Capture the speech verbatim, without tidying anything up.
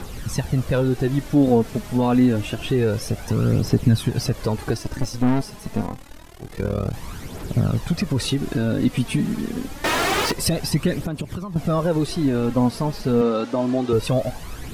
certaines périodes de ta vie pour, pour pouvoir aller chercher cette, cette, cette, en tout cas cette résidence, et cetera. Donc euh, euh, tout est possible. Euh, et puis tu, c'est, c'est, c'est, enfin, tu représentes un peu un rêve aussi euh, dans le sens, euh, dans le monde. Si on,